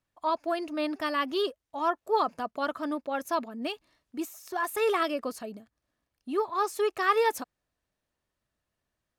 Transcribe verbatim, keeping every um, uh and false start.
अपोइन्टमेन्टका लागि अर्को हप्ता पर्खनुपर्छ भन्ने विश्वासै लागेको छैन। यो अस्वीकार्य छ।